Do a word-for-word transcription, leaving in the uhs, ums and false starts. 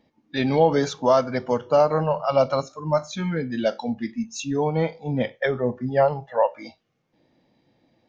Le nuove squadre portarono alla trasformazione della competizione in European Trophy.